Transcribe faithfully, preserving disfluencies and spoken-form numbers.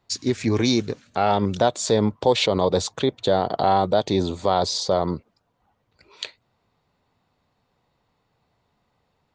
if you read um, that same portion of the scripture, uh, that is verse um,